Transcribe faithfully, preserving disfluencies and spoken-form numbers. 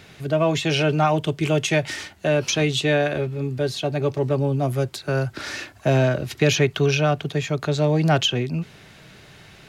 Wydawało się, że na autopilocie przejdzie bez żadnego problemu nawet w pierwszej turze, a tutaj się okazało inaczej.